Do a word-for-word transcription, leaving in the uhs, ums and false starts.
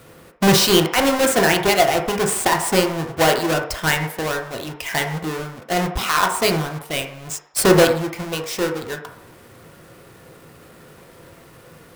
machine. I mean, listen, I get it. I think assessing what you have time for and what you can do and passing on things so that you can make sure that you're